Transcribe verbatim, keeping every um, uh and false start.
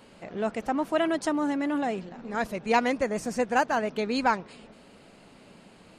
Los que estamos fuera no echamos de menos la isla. No, efectivamente, de eso se trata, de que vivan